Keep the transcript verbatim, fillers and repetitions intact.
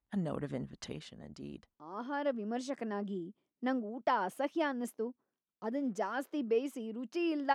A note of invitation indeed. ಆಹಾರ ವಿಮರ್ಶಕನಾಗಿ ನಂಗ್ ಊಟ ಅಸಹ್ಯ ಅನ್ನಿಸ್ತು. ಅದನ್ ಜಾಸ್ತಿ ಬೇಯಿಸಿ ರುಚಿ ಇಲ್ದ